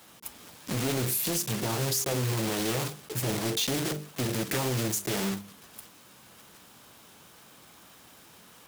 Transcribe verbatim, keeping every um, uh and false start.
Il est le fils du baron Salomon Mayer von Rothschild et de Karl Linstern.